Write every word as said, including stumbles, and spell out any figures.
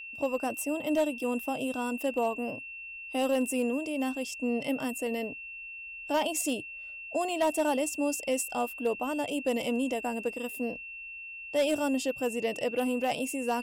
Provokation in der Region vor Iran verborgen. Hören Sie nun die Nachrichten im Einzelnen. Raisi: Unilateralismus ist auf globaler Ebene im Niedergang begriffen. Der iranische Präsident Ebrahim Raisi sagte